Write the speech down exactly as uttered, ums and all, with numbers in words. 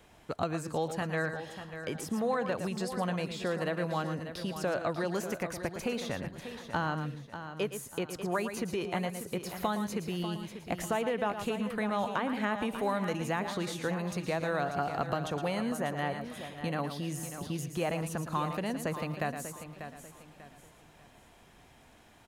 of his goaltender. It's more that we just want to make sure that everyone keeps a, a realistic expectation. Um, it's it's great to be, and it's it's fun to be excited about Cayden Primeau. I'm happy for him that he's actually stringing together a, a bunch of wins, and that, you know, he's he's getting some confidence. I think that's